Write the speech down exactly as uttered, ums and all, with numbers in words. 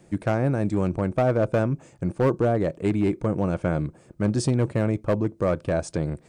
Ukiah ninety-one point five F M, and Fort Bragg at eighty-eight point one F M. Mendocino County Public Broadcasting.